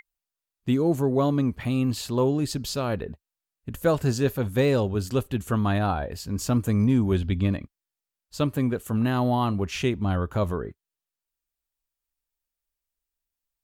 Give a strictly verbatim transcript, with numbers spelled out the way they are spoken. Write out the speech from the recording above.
The overwhelming pain slowly subsided. It felt as if a veil was lifted from my eyes and something new was beginning, something that from now on would shape my recovery.